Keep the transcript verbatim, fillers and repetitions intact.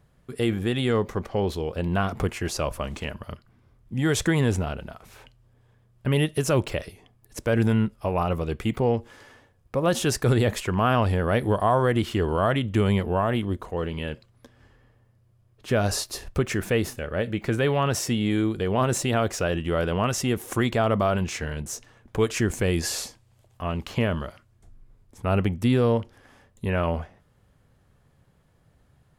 a video proposal and not put yourself on camera. Your screen is not enough. I mean, it, it's okay. It's better than a lot of other people, but let's just go the extra mile here, right? We're already here. We're already doing it. We're already recording it. Just put your face there, right? Because they want to see you. They want to see how excited you are. They want to see you freak out about insurance. Put your face on camera. It's not a big deal. You know,